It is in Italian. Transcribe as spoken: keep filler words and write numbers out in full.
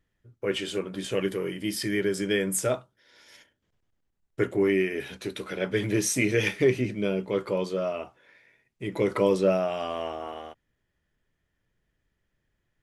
Poi ci sono di solito i vizi di residenza, per cui ti toccherebbe investire in qualcosa, in qualcosa